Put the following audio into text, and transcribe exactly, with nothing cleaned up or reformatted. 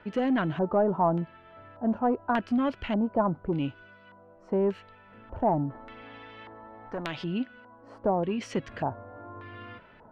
Gyda'n anhygoel hon yn rhoi adnodd pen i gamp i ni, sef pren. Dyma hi, stori Sitka.